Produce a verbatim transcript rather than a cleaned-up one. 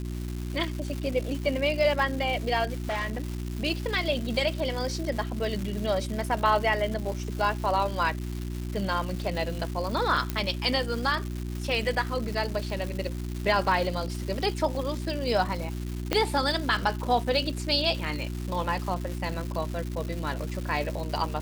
Eh, teşekkür ederim. İlk denemeye göre ben de birazcık beğendim. Büyük ihtimalle giderek elime alışınca daha böyle düzgün oluyor. Şimdi mesela bazı yerlerinde boşluklar falan var. Tırnağımın kenarında falan ama hani en azından şeyde daha güzel başarabilirim. Biraz daha elime alıştıkça. Bir de çok uzun sürmüyor hani. Bir de sanırım ben bak kuaföre gitmeyi yani normal kuaförü sevmem, kuaför fobim var. O çok ayrı, onu da anlat.